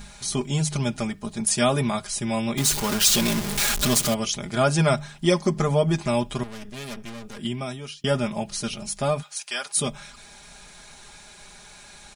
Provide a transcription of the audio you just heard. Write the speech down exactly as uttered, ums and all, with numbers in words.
su instrumentalni potencijali maksimalno iskorišćeni. Trostavочna je građena, iako je prvobitna autorova ideja bila da ima još jedan opsežan stav, scherzo,